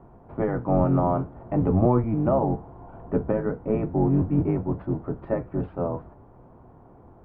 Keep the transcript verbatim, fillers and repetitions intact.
fair going on. And the more you know, the better able you'll be able to protect yourself